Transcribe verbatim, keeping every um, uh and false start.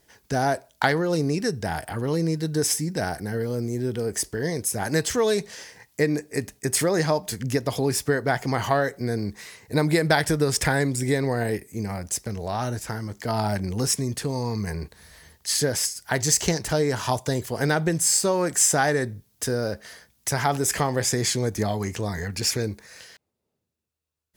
that I really needed that. I really needed to see that, and I really needed to experience that. And it's really, and it it's really helped get the Holy Spirit back in my heart. And then, and I'm getting back to those times again where I, you know, I'd spend a lot of time with God and listening to him. And it's just, I just can't tell you how thankful. And I've been so excited to, to have this conversation with you all week long. I've just been,